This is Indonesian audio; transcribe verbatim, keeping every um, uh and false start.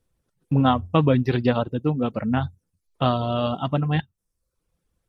mengapa banjir Jakarta itu nggak pernah eh, apa namanya